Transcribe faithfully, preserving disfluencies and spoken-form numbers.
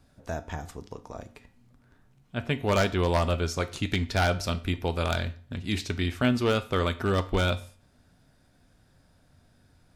that path would look like. I think what I do a lot of is like keeping tabs on people that I like, used to be friends with or like grew up with.